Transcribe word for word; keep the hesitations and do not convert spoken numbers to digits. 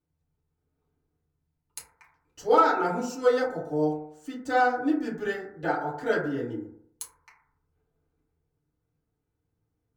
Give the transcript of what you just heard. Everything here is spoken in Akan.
Toa na husuo ye kokko, fita ni bibre da okra bi anim.